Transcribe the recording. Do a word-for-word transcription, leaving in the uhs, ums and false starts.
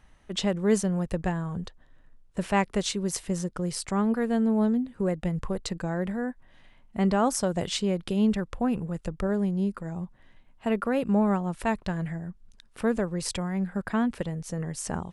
which had risen with a bound. The fact that she was physically stronger than the woman who had been put to guard her, and also that she had gained her point with the burly Negro, had a great moral effect on her, further restoring her confidence in herself.